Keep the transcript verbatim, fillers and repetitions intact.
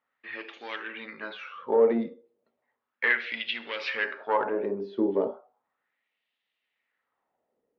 headquartered in Nasrori. Air Fiji was headquartered in Suva.